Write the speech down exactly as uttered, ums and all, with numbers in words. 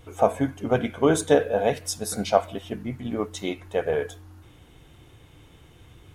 verfügt über die größte rechtswissenschaftliche Bibliothek der Welt.